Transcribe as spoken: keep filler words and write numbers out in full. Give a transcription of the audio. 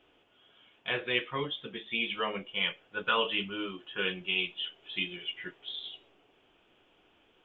As they approached the besieged Roman camp, the Belgae moved to engage Caesar's troops.